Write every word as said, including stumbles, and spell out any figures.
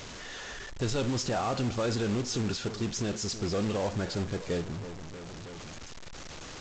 Deshalb muss der Art und Weise der Nutzung des Vertriebsnetzes besondere Aufmerksamkeit gelten.